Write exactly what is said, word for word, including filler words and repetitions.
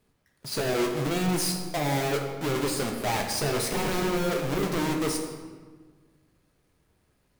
So these are, you know, just some facts. So Scott, you delete this